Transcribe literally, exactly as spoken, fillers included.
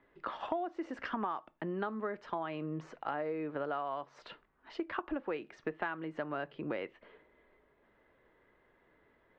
Because this has come up a number of times over the last, actually a couple of weeks with families I'm working with,